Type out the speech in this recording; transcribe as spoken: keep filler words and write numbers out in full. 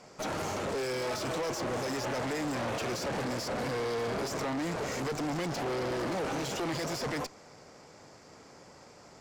Ситуация, когда есть давление через западные страны, в этот момент, ну, что не хотите опять